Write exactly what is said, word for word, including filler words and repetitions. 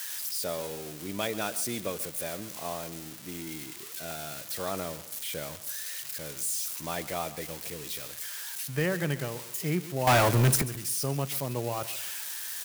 So we might not see both of them on the uh, Toronto show, because, my God, they're going to kill each other. They're going to go ape wild, and it's going to be so much fun to watch.